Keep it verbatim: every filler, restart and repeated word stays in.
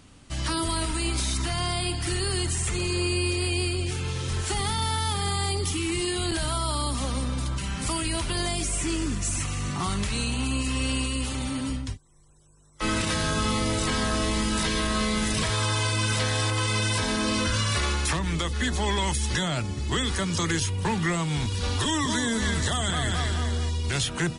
The people of God, welcome to this program, Golden Guide, the scripture